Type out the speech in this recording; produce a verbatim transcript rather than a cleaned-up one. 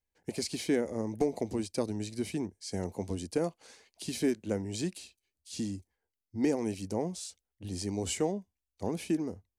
Et qu'est-ce qui fait un bon compositeur de musique de film? C'est un compositeur qui fait de la musique qui met en évidence les émotions dans le film.